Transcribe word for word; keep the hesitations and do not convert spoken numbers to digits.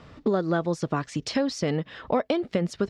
blood levels of oxytocin, or infants with